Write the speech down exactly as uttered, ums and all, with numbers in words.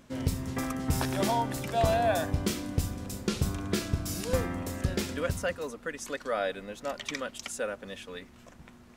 Go home to Bel Air. The Duet Cycle is a pretty slick ride, and there's not too much to set up initially.